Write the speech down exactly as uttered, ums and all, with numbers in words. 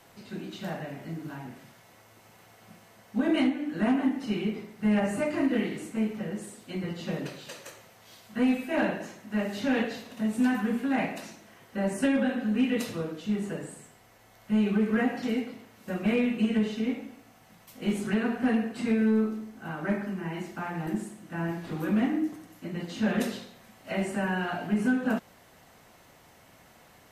to each other in life. Women lamented their secondary status in the church. They felt the church does not reflect the servant leadership of Jesus. They regretted the male leadership is reluctant to uh, recognize violence done to women in the church as a result of